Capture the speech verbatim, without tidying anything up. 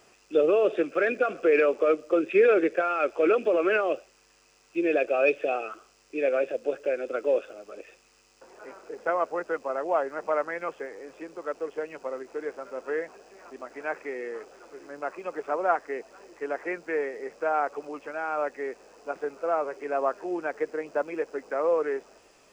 Los dos se enfrentan, pero considero que está Colón por lo menos tiene la cabeza tiene la cabeza puesta en otra cosa, me parece. Estaba puesto en Paraguay, no es para menos, en ciento catorce años para la historia de Santa Fe. Te imaginás que, me imagino que sabrás que, que la gente está convulsionada, que las entradas, que la vacuna, que treinta mil espectadores.